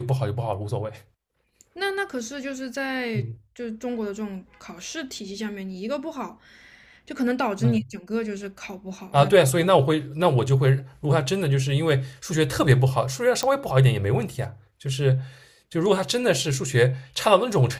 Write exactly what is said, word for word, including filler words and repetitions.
不好就不好，无所谓。那那可是就是在、嗯、就是中国的这种考试体系下面，你一个不好，就可能导致你整个就是考不好、嗯、啊。对，所以那我会那我就会，如果他真的就是因为数学特别不好，数学稍微不好一点也没问题啊。就是就如果他真的是数学差到那种程